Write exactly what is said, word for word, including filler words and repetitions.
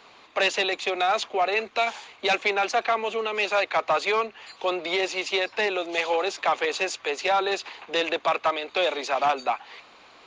preseleccionadas cuarenta y al final sacamos una mesa de catación con diecisiete de los mejores cafés especiales del departamento de Risaralda.